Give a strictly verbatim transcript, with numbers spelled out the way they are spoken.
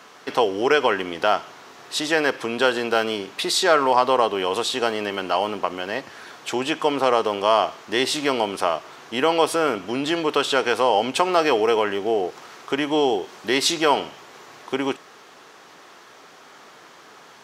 더 오래 걸립니다. 씨제넷 분자 진단이 피씨알로 하더라도 여섯 시간 이내면 나오는 반면에 조직 검사라던가 내시경 검사 이런 것은 문진부터 시작해서 엄청나게 오래 걸리고, 그리고 내시경 그리고